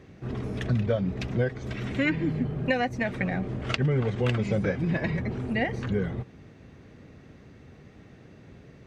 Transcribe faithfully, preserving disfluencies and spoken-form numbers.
I'm done. Next. No, that's enough for now. Kimberly was born on Sunday. This? Yeah.